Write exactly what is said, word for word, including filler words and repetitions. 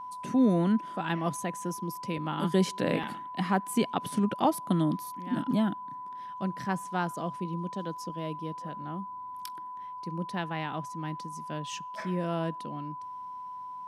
tun. Vor allem auch Sexismus-Thema. Richtig. Ja. Er hat sie absolut ausgenutzt. Ja. ja. Und krass war es auch, wie die Mutter dazu reagiert hat, ne? Die Mutter war ja auch, sie meinte, sie war schockiert und